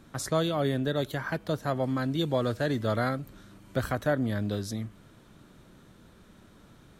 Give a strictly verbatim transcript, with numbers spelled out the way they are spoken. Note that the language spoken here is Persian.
نسل‌های آینده را که حتی توانمندی بالاتری دارند به خطر می‌اندازیم.